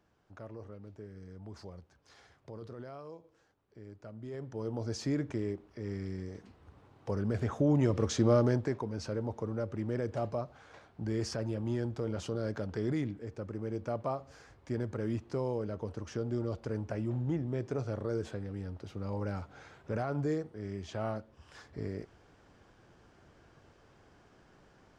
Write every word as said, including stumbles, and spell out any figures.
Carlos realmente muy fuerte. Por otro lado, eh, también podemos decir que eh, por el mes de junio aproximadamente comenzaremos con una primera etapa de saneamiento en la zona de Cantegril. Esta primera etapa tiene previsto la construcción de unos treinta y un mil metros de red de saneamiento. Es una obra grande, eh, ya... Eh,